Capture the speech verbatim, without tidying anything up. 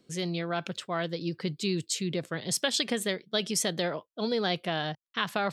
in your repertoire that you could do two different, especially because they're, like you said, they're only like a half hour,